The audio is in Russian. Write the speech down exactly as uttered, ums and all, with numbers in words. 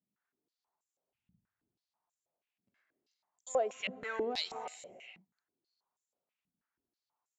Ойся, ты ойся.